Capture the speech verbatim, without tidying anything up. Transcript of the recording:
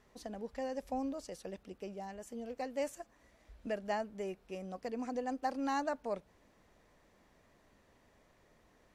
En la búsqueda de fondos, eso le expliqué ya a la señora alcaldesa, ¿verdad?, de que no queremos adelantar nada por